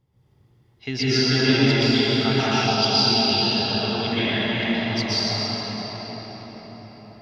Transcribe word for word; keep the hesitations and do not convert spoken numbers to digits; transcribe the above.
His